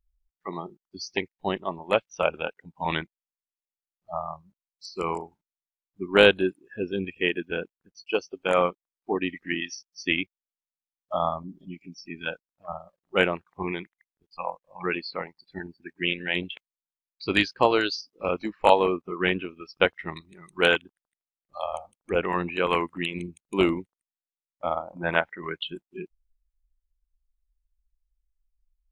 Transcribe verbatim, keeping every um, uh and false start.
from a distinct point on the left side of that component. Um, so the red is, has indicated that it's just about forty degrees C. Um, and you can see that uh, right on the component it's all already starting to turn into the green range. So these colors uh, do follow the range of the spectrum, you know, red, uh, red, orange, yellow, green, blue, uh, and then after which it, it